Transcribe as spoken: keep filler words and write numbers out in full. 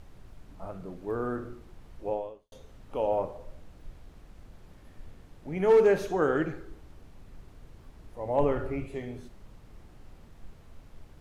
And the Word was God. We know this word from other teachings